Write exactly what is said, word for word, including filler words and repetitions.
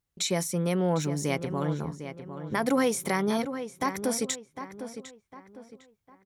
Čia si nemôžu vziať voľno. Na druhej strane, takto si